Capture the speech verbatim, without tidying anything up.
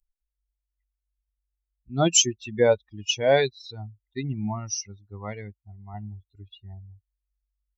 Ночью тебя отключаются, ты не можешь разговаривать нормально с друзьями.